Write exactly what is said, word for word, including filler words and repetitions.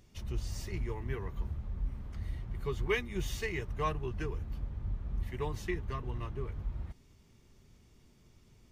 to see your miracle. Because when you see it, God will do it. If you don't see it, God will not do it.